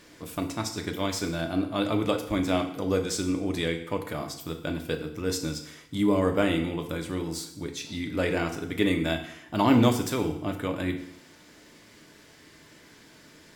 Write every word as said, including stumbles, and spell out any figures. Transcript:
Well, fantastic advice in there. And I, I would like to point out, although this is an audio podcast for the benefit of the listeners, you are obeying all of those rules which you laid out at the beginning there. And I'm not at all. I've got a